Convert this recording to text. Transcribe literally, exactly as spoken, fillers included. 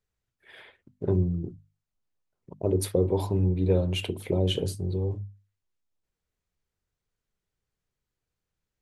ähm, alle zwei Wochen wieder ein Stück Fleisch essen, so.